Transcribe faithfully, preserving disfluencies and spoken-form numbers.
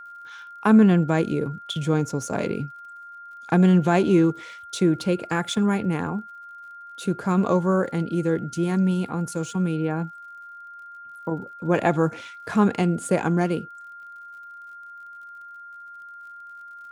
I'm going to invite you to join Soulciety. I'm going to invite you to take action right now, to come over and either D M me on social media or whatever, come and say, I'm ready.